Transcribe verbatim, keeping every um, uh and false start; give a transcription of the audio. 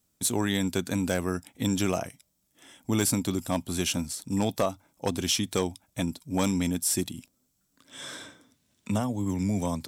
oriented endeavor in July. We listened to the compositions Nota, Odrešitev and One Minute City. Now we will move on